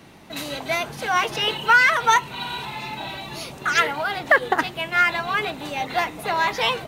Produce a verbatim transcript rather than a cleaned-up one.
Be a duck, so I shake my butt. I don't want to be a chicken. I don't want to be a duck, so I shake.